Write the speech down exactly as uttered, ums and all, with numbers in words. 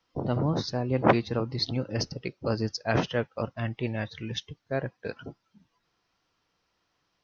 The most salient feature of this new aesthetic was its abstract or anti-naturalistic character.